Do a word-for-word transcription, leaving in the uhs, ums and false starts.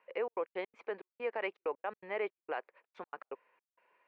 eurocenți pentru fiecare kilogram nereciclat. Suma